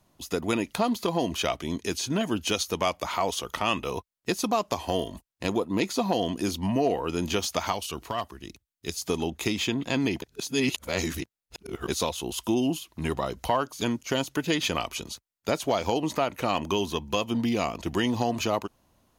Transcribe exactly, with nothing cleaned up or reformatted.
that when it comes to home shopping, it's never just about the house or condo. It's about the home. And what makes a home is more than just the house or property. It's the location and neighborhood. It's also schools, nearby parks, and transportation options. That's why Homes dot com goes above and beyond to bring home shoppers